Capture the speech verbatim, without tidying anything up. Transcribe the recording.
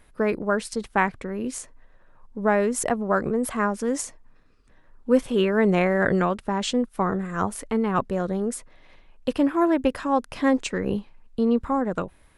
great worsted factories, rows of workmen's houses, with here and there an old-fashioned farmhouse and outbuildings. It can hardly be called country any part of the